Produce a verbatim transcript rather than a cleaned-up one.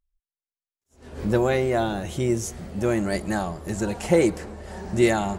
The way uh, he's doing right now is that a cape, the uh,